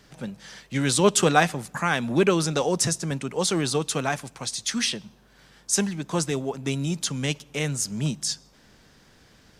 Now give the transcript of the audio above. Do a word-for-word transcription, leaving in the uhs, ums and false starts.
You resort to a life of crime. Widows in the Old Testament would also resort to a life of prostitution, simply because they they need to make ends meet.